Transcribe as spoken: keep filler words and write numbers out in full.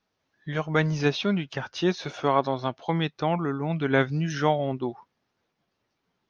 L'urbanisation du quartier se fera dans un premier temps le long de l'avenue Jean Rondeau.